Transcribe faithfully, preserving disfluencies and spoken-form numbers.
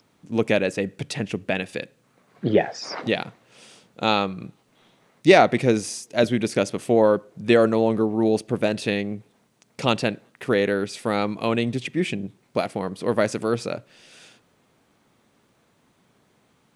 look at it as a potential benefit. Yes. Yeah. Um, yeah, because as we've discussed before, there are no longer rules preventing content creators from owning distribution platforms or vice versa.